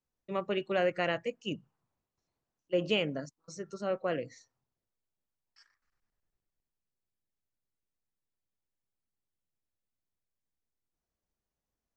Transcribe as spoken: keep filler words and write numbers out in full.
última película de Karate Kid, Leyendas, no sé si tú sabes cuál es.